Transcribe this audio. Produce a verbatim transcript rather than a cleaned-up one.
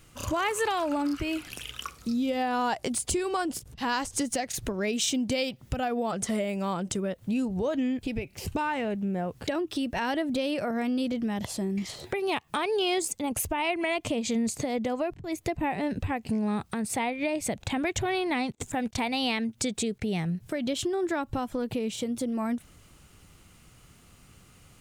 Why is it all lumpy? Yeah, it's two months past its expiration date, but I want to hang on to it. You wouldn't. Keep expired milk. Don't keep out-of-date or unneeded medicines. Bring your unused and expired medications to the Dover Police Department parking lot on Saturday, September twenty-ninth from ten a.m. to two p.m. For additional drop-off locations and more information,